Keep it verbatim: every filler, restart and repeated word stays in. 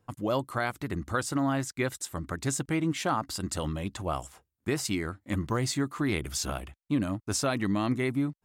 Well-crafted and personalized gifts from participating shops until May twelfth. This year, embrace your creative side. You know, the side your mom gave you.